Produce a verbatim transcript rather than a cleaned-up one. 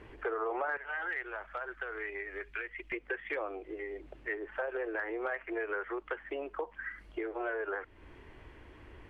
Pero lo más grave es la falta de, de precipitación. Eh, eh, salen las imágenes de la ruta cinco, que es una de las